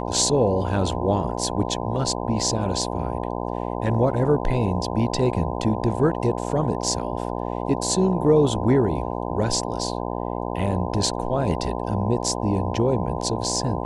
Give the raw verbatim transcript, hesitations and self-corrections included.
The soul has wants which must be satisfied, and whatever pains be taken to divert it from itself, it soon grows weary, restless, and disquieted amidst the enjoyments of sense.